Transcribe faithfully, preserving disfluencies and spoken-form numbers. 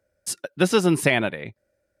This is insanity.